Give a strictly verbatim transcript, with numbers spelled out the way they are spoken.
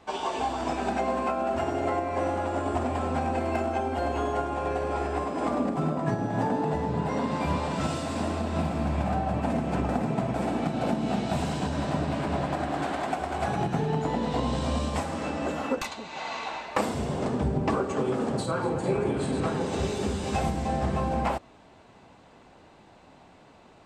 Simultaneous.